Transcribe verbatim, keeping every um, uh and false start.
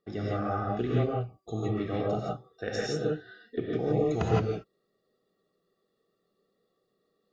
Yamaha prima come pilota tester e poi come